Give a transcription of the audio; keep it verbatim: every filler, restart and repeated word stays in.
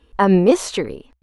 A mystery.